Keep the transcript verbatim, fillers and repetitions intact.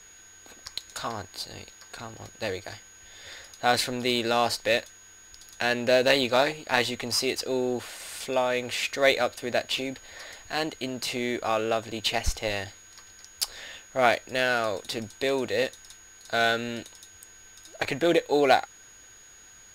Can't see. Come on. There we go. That was from the last bit. And uh, there you go. As you can see, it's all flying straight up through that tube and into our lovely chest here. Right, now to build it, um, I could build it all at